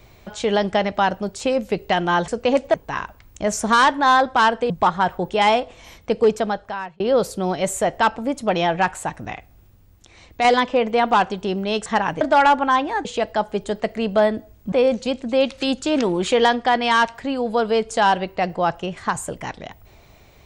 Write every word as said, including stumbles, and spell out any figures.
श्रीलंका ने ਭਾਰਤ ਨੂੰ ਛੇ ਵਿਕਟਾਂ ਨਾਲ ਇੱਕ ਸੌ ਤਿਹੱਤਰ ਦਿੱਤਾ। ਇਸ ਹਾਰ ਨਾਲ ਭਾਰਤ ਬਾਹਰ ਹੋ ਕੇ ਆਏ ਤੇ ਕੋਈ ਚਮਤਕਾਰ ਹੀ ਉਸ ਨੂੰ ਇਸ ਕੱਪ ਵਿੱਚ ਬਣਿਆ ਰੱਖ ਸਕਦਾ ਹੈ। ਪਹਿਲਾਂ ਖੇਡਦਿਆਂ ਭਾਰਤੀ ਟੀਮ ਨੇ ਇੱਕ ਹਰਾ ਦੇ ਦੌੜਾ ਬਣਾਈਆਂ। ਏਸ਼ੀਆ ਕੱਪ ਵਿੱਚੋਂ ਤਕਰੀਬਨ ਤੇ ਜਿੱਤ ਦੇ ਟੀਚੇ ਨੂੰ ਸ਼੍ਰੀਲੰਕਾ ਨੇ ਆਖਰੀ ਓਵਰ ਵਿੱਚ ਚਾਰ ਵਿਕਟਾਂ ਗਵਾ ਕੇ ਹਾਸਲ ਕਰ ਲਿਆ।